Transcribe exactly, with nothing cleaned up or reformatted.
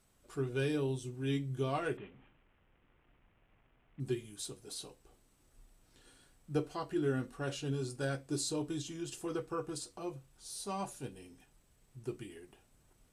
prevails regarding the use of the soap. The popular impression is that the soap is used for the purpose of softening the beard.